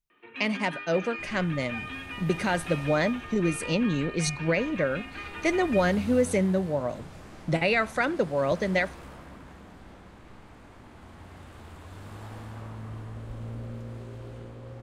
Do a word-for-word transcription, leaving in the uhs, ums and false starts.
and have overcome them, because the one who is in you is greater than the one who is in the world. They are from the world, and therefore